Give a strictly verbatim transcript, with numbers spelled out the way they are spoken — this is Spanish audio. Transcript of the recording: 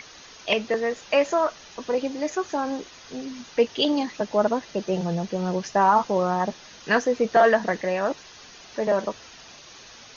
Entonces, eso, por ejemplo, esos son mm, pequeños recuerdos que tengo, ¿no? Que me gustaba jugar, no sé si todos los recreos, pero